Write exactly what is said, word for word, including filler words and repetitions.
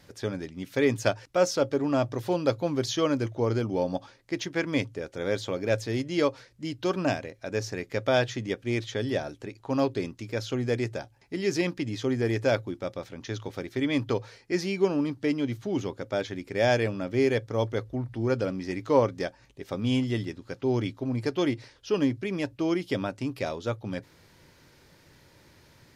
L'azione dell'indifferenza passa per una profonda conversione del cuore dell'uomo che ci permette, attraverso la grazia di Dio, di tornare ad essere capaci di aprirci agli altri con autentica solidarietà. E gli esempi di solidarietà a cui Papa Francesco fa riferimento esigono un impegno diffuso capace di creare una vera e propria cultura della misericordia. Le famiglie, gli educatori, i comunicatori sono i primi attori chiamati in causa come